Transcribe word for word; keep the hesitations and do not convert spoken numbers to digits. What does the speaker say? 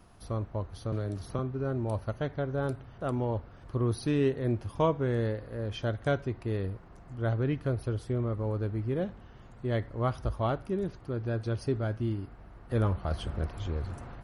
پاکستان و هندوستان بودن، موافقه کردند، اما پروسه انتخاب شرکتی که رهبری کنسورسیوم به عهده بگیره یک وقت خواهد گرفت و در جلسه بعدی اعلام خواهد شد نتیجه از